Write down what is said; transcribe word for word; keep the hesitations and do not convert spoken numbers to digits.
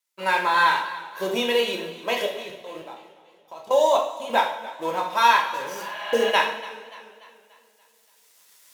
ทำงานมาคือพี่ไม่ได้ยินไม่เคยได้ยินตูนแบบขอโทษที่แบบหนูทำพลาดหรือตูนอ่ะ